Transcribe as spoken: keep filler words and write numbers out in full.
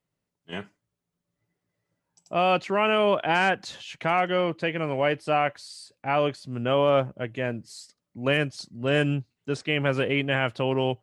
Yeah. Uh, Toronto at Chicago, taking on the White Sox. Alex Manoah against Lance Lynn. This game has an eight and a half total.